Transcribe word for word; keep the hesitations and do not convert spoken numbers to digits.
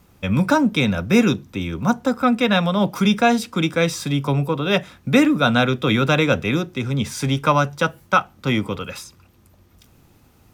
無関係なベルっていう全く関係ないものを繰り返し繰り返しすり込むことで、ベルが鳴るとよだれが出るっていうふうにすり替わっちゃったということです。